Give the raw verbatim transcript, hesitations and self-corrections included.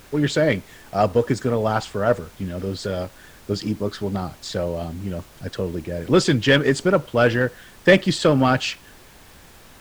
what you're saying. A book is going to last forever. You know, those uh, those ebooks will not. So, um, you know, I totally get it. Listen, Jim, it's been a pleasure. Thank you so much.